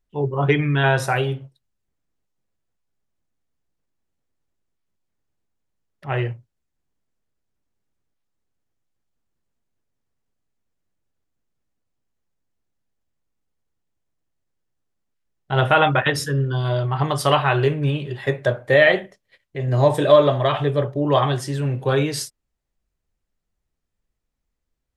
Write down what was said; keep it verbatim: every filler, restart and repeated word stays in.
وإبراهيم سعيد. أيوه. أنا فعلا بحس إن محمد صلاح علمني الحتة بتاعت إن هو في الأول لما راح ليفربول وعمل سيزون كويس.